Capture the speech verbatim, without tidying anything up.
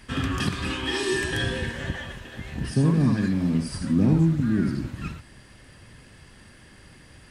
それでは入ります。Low Music。